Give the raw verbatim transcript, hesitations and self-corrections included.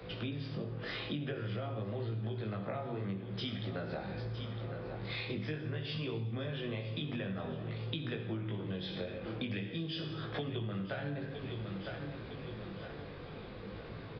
Суспільство і держава можуть бути направлені тільки на захист, тільки на захист. І це значні обмеження і для науки, і для культурної сфери, і для інших фундаментальних, фундаментальних